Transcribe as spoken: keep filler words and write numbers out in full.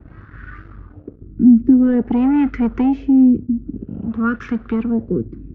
Нобелевская премия две тысячи двадцать первый год.